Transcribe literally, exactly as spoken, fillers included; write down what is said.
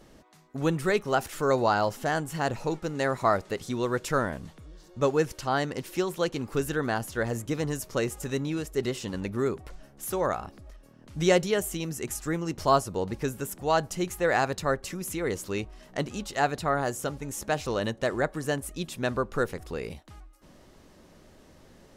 When Drake left for a while, fans had hope in their heart that he will return. But with time, it feels like Inquisitor Master has given his place to the newest addition in the group, Sora. The idea seems extremely plausible because the squad takes their avatar too seriously, and each avatar has something special in it that represents each member perfectly.